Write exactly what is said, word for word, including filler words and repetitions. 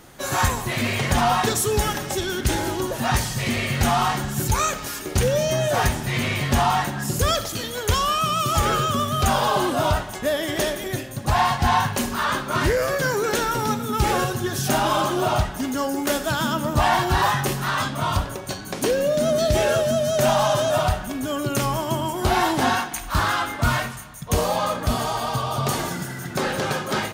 Search me, Lord. Just what to do. Search me, Lord. Search me. Search me, Lord. Search me, Lord. Oh, Lord. Yeah, yeah, yeah. Whether I'm right. You know Lord, Lord, you should. Lord. You know whether I'm wrong. Whether I'm wrong. You, you know, Lord. You know, Lord. Whether I'm right or wrong.